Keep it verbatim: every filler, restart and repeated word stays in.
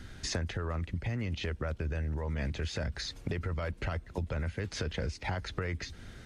center around companionship rather than romance or sex. They provide practical benefits such as tax breaks,